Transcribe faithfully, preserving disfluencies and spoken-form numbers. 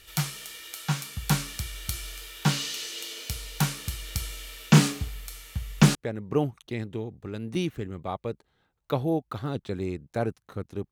پٮ۪نہٕ برٛونٛہہ کینٛہہ دۄہ بُلندی فِلمہِ باپتھ کہو کہاں چلے درد خٲطرٕ